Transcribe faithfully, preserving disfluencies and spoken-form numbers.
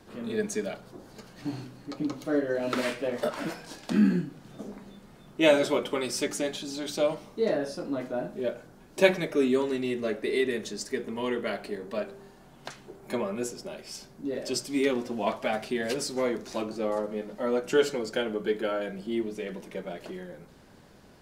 You didn't see that. We can fire it around back there. Yeah, there's what, twenty-six inches or so? Yeah, something like that. Yeah. Technically, you only need like the eight inches to get the motor back here, but come on, this is nice. Yeah. Just to be able to walk back here. This is where your plugs are. I mean, our electrician was kind of a big guy, and he was able to get back here. And